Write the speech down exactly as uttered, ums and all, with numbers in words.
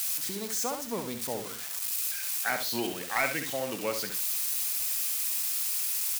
Phoenix Suns moving forward? Absolutely. I've been calling the Western